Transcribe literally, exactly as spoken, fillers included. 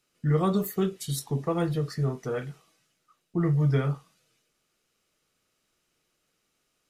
Le radeau flotte jusqu'au Paradis occidental, où le Bouddha